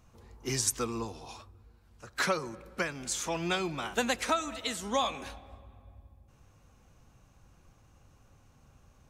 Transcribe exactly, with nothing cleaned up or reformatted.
is the law. The code bends for no man. Then the code is wrong.